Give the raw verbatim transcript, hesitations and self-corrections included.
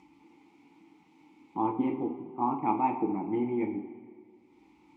อ๋อเกมผมอ๋อแถวบ้านผมแบบไม่มีกัน